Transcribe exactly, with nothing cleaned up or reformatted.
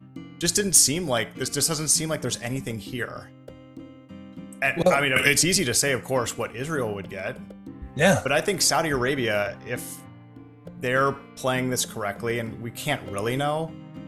Just didn't seem like, this just doesn't seem like there's anything here. And, well, I mean, it's easy to say, of course, what Israel would get. Yeah. But I think Saudi Arabia, if they're playing this correctly, and we can't really know,